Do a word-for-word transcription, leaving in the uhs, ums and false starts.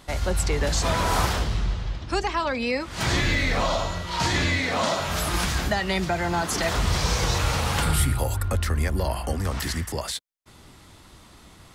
All right, let's do this. Who the hell are you? She-Hulk! That name better not stick. She-Hulk, Attorney at Law, only on Disney Plus.